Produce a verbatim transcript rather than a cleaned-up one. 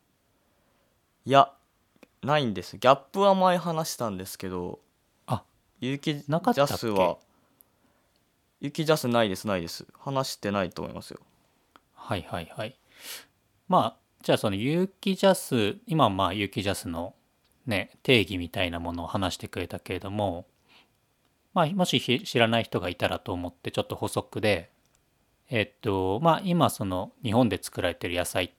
いやないんです。ギャップは前話したんですけど、あ雪ジなかったっけャスは雪ジャスないですないです話してないと思いますよ。はいはいはい。まあじゃあその有機ジャス、今はまあ有機ジャスのね定義みたいなものを話してくれたけれども、まあもしひ知らない人がいたらと思ってちょっと補足で、えっとまあ今その日本で作られてる野菜っ